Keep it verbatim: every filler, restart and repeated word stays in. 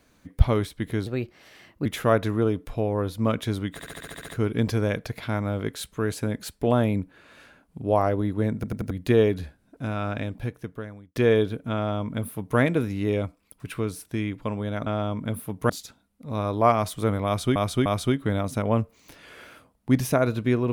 post because we we tried to really pour as much as we could into that to kind of express and explain why we went that we did uh, and picked the brand we did. Um, and for brand of the year, which was the one we announced, um, and for brand uh, last was only last week. Last week, last week we announced that one. We decided to be a little